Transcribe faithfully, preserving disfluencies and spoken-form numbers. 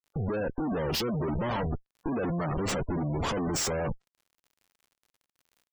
وإلى جذب البعض إلى المعرفة المخلصة